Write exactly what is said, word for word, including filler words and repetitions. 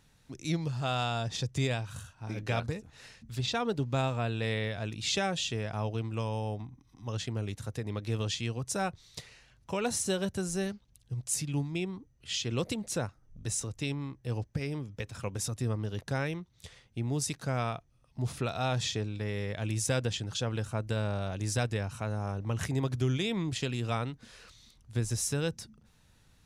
עם השטיח הגבה, ושם מדובר על, על אישה שההורים לא מרשים לה להתחתן עם הגבר שהיא רוצה. כל הסרט הזה הם צילומים שלא תמצא בסרטים אירופאים, ובטח לא בסרטים אמריקאים, עם מוזיקה מופלאה של אליזאדה, שנחשב לאחד אליזאדה, אחד המלחינים הגדולים של איראן, וזה סרט